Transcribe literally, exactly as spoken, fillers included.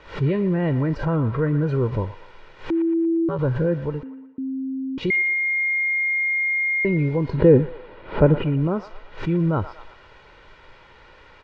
The young man went home very miserable. Mother heard what it she thing you want to do, but if you must, you must.